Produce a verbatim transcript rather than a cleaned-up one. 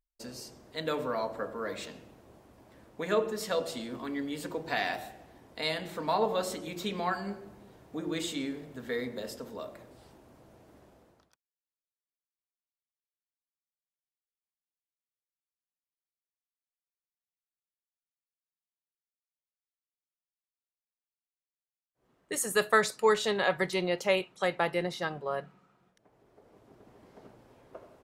and overall preparation. We hope this helps you on your musical path, and from all of us at U T Martin, we wish you the very best of luck. This is the first portion of Virginia Tate, played by Dennis Youngblood.